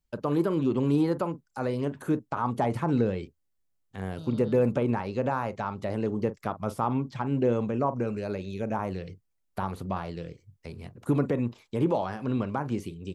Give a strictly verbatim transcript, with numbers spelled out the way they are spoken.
ตรงนี้ต้องอยู่ตรงนี้แล้วต้องอะไรเงี้ยคือตามใจท่านเลยอ่าคุณจะเดินไปไหนก็ได้ตามใจท่านเลยคุณจะกลับมาซ้ำชั้นเดิมไปรอบเดิมหรืออะไรอย่างงี้ก็ได้เลยตามสบายเลยอะไรเงี้ยคือมันเป็นอย่างที่บอกฮะมันเหมือนบ้านผีสิงจ